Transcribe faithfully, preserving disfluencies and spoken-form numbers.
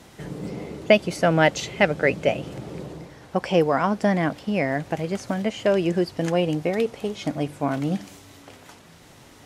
Thank you so much. Have a great day. Okay, we're all done out here, but I just wanted to show you who's been waiting very patiently for me.